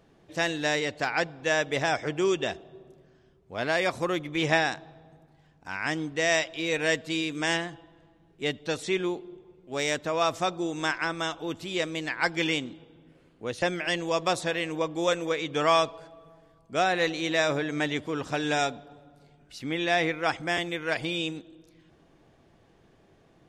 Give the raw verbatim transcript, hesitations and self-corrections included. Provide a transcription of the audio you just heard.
لا يتعدى بها حدوده ولا يخرج بها عن دائرة ما يتصل ويتوافق مع ما أوتي من عقل وسمع وبصر وقوى وإدراك. قال الإله الملك الخلاق: بسم الله الرحمن الرحيم: